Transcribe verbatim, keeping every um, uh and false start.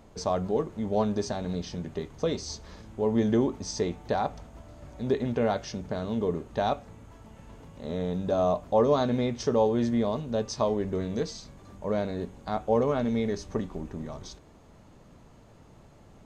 this artboard, we want this animation to take place. What we'll do is say tap. In the interaction panel, go to tap, and uh, auto animate should always be on. That's how we're doing this. Auto animate, uh, auto animate is pretty cool, to be honest.